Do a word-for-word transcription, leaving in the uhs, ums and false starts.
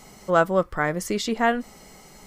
the level of privacy she had.